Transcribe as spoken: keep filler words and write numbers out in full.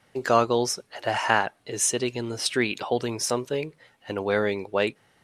In goggles and a hat is sitting in the street holding something and wearing white